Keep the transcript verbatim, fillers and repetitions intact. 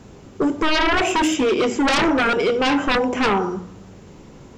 Ootoro Sushi is well known in my hometown.